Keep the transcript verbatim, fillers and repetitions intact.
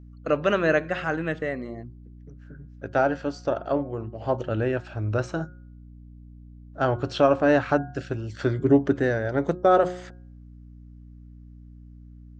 ربنا ما يرجعها علينا تاني يعني. انت عارف يا اسطى، اول محاضره ليا في هندسه انا ما كنتش اعرف اي حد في ال- في الجروب بتاعي. يعني انا كنت اعرف